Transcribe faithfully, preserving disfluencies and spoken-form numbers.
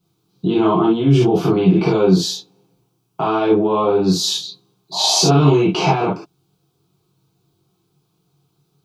you know, unusual for me because I was suddenly catapulted